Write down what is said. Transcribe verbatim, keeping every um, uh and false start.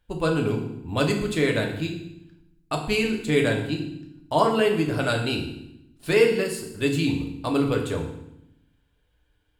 పన్నును మదింపు చేయడానికి, అప్పీల్ చేయడానికి ఆన్లైన్ విధానాన్ని ఫెయిర్లెస్ రెజీమ్ అమలుపరిచాం.